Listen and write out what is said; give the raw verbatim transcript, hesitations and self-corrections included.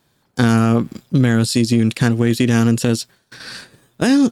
Uh, Marrow sees you and kind of waves you down and says, well,